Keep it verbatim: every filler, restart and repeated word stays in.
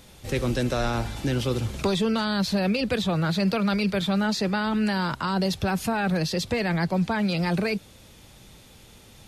Estoy contenta de nosotros. Pues unas eh, mil personas, en torno a mil personas se van a, a desplazar, se esperan, acompañen al rey